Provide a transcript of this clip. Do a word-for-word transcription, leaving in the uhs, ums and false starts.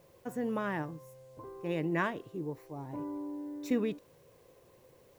thousand miles, day and night he will fly, to return